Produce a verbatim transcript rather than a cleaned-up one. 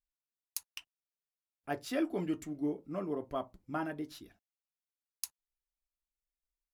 Achiel kuom jotugo noluoro pap mana dichiel.